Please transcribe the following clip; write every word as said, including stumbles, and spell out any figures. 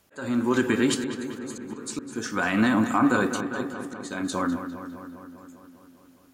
Weiterhin wurde berichtet, dass die Wurzeln für Schweine und andere Tiere giftig sein sollen.